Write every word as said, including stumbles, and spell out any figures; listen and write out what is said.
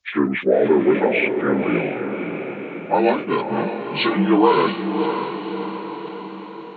Students while they're with us and beyond. I like that, man. Sitting your rag.